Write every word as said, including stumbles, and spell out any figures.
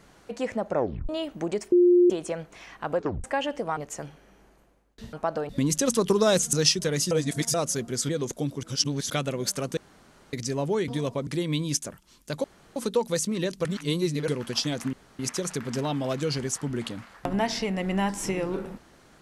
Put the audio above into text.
Каких направлений будет в приоритете? Об этом скажет Иван Мицин. Министерство труда и защиты России ратификации присудил в конкурс кадровых стратегий деловой и делопобегрей министр. Таков итог восьми лет уточняет в Министерстве по делам молодежи республики. В нашей номинации